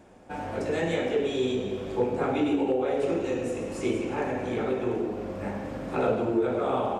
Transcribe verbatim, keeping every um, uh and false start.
เพราะฉะนั้นเนี่ยจะมีผมทำวิดีโอไว้ชุดหนึ่งสิบสี่สิบห้านาทีเอาไปดูนะถ้าเราดูแล้วก็